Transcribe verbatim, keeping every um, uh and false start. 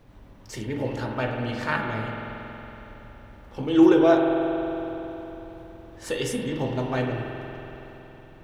สิ่งที่ผมทำไปมันมีค่าไหมผมไม่รู้เลยว่าสิ่งที่ผมทำไปมัน